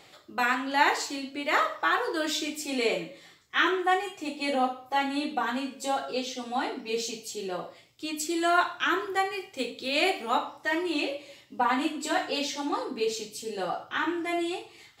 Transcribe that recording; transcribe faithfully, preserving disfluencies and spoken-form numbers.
বাংলার শিল্পীরা পারদর্শী ছিলেন। আমদানি থেকে রপ্তানি বাণিজ্য এ সময় বেশি ছিল। কি ছিল? আমদানির থেকে রপ্তানির বাণিজ্য এ সময় বেশি ছিল। আমদানি